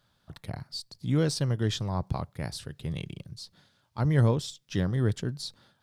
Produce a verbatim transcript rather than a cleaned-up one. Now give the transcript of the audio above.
Podcast, the U S Immigration Law Podcast for Canadians. I'm your host, Jeremy Richards.